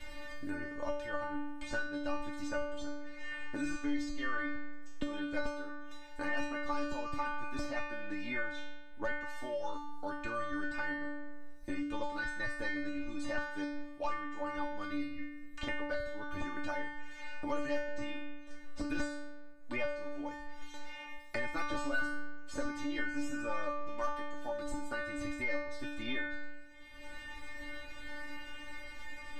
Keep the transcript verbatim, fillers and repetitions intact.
You know, up here one hundred percent and then down fifty-seven percent. And this is very scary to an investor. And I ask my clients all the time, could this happen in the years right before or during your retirement? You know, you build up a nice nest egg and then you lose half of it while you're drawing out money and you can't go back to work because you're retired. And what if it happened to you? So this we have to avoid. And it's not just the last seventeen years. This is uh, the market performance since nineteen sixty-eight, almost fifty years.